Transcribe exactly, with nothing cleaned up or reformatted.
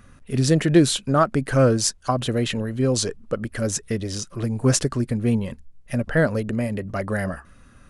It is introduced not because observation reveals it, but because it is linguistically convenient and apparently demanded by grammar.